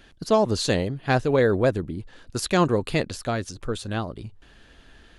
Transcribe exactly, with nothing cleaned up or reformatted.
It's all the same, Hathaway or Weatherby, the scoundrel can't disguise his personality.